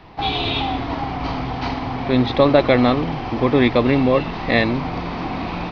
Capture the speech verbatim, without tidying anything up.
To install the kernel, go to recovery mode and